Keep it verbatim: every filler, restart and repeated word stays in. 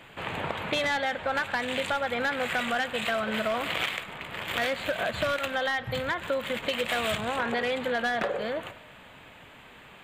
டீனாவில் எடுத்தோன்னா கண்டிப்பாக பார்த்தீங்கன்னா நூற்றம்பது ரூபா கிட்ட வந்துடும். அதே ஷோ ஷோரூம்லலாம் எடுத்திங்கன்னா டூ ஃபிஃப்டி கிட்ட வரும். அந்த ரேஞ்சில் தான் இருக்குது.